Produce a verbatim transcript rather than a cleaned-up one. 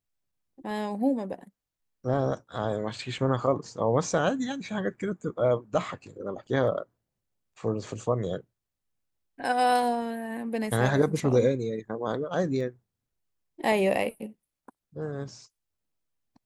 موهومة بقى. لا لا يعني ما اشتكيش منها خالص، او بس عادي يعني في حاجات كده بتبقى بتضحك يعني انا بحكيها فور في الفن يعني. اه ربنا يعني هي يساعدك حاجات ان مش شاء الله. مضايقاني يعني، فاهم حاجة؟ عادي يعني. ايوه ايوه. بس